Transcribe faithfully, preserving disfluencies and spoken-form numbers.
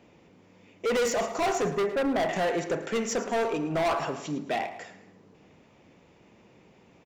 It is of course a different matter if the principal ignored her feedback.